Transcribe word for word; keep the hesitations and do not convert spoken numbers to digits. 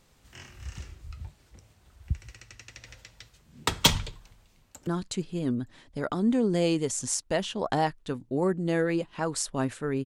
Not to him, there underlay this especial act of ordinary housewifery